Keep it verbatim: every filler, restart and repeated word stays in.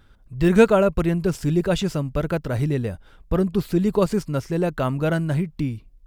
दीर्घकाळापर्यंत सिलिकाशी संपर्कात राहिलेल्या परंतु सिलिकॉसिस नसलेल्या कामगारांनाही टी.